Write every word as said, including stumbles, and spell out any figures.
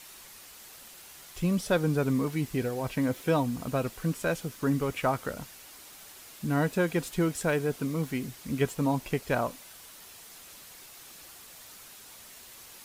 Team seven's at a movie theater watching a film about a princess with rainbow chakra. Naruto gets too excited at the movie and gets them all kicked out.